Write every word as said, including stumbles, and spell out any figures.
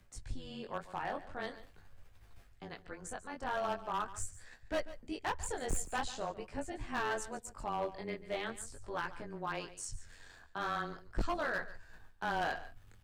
to P or File Print, and it brings up my dialog box. But the Epson is special because it has what's called an advanced black and white um, color uh,